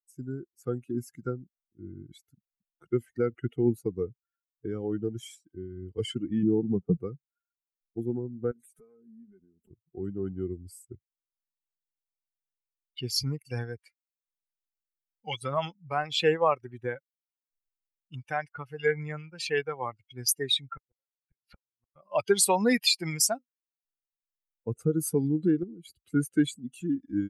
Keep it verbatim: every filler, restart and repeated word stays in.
aksine sanki eskiden, eee, işte, grafikler kötü olsa da veya oynanış, eee, aşırı iyi olmasa da o zaman belki daha iyi veriyordu oyun oynuyorum hissi. Kesinlikle evet. O zaman ben şey vardı bir de internet kafelerin yanında şey de vardı PlayStation kafe. Atari salonuna yetiştin mi sen? Atari salonu değil ama işte PlayStation iki eee,